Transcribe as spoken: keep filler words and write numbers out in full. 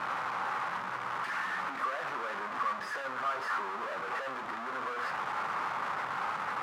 He graduated from Senn High School and attended the University